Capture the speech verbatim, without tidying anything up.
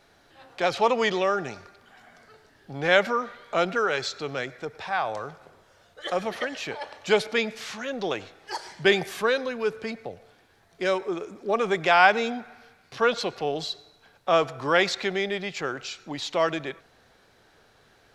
Guys, what are we learning? Never underestimate the power of a friendship. Just being friendly, being friendly with people. You know, one of the guiding principles of Grace Community Church, we started it